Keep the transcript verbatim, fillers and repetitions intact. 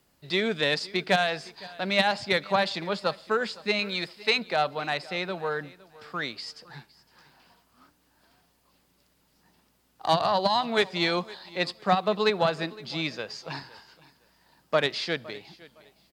do this because, let me ask you a question. What's the first thing you think of when I say the word priest? Along with you, it probably wasn't Jesus, but it should be.